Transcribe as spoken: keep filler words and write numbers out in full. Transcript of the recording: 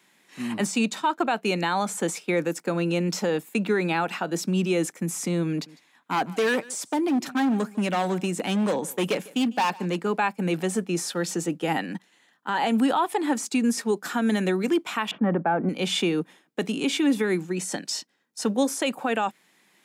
Mm. And so you talk about the analysis here that's going into figuring out how this media is consumed. Uh, they're spending time looking at all of these angles. They get feedback and they go back and they visit these sources again. Uh, and we often have students who will come in and they're really passionate about an issue, but the issue is very recent. So we'll say quite often,